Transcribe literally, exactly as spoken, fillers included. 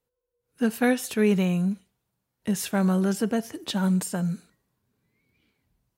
The first reading is from Elizabeth Johnson.